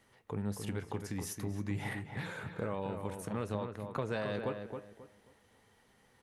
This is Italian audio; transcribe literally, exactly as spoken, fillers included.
con i nostri percorsi di studi, però forse non lo so, che cos'è... Qual...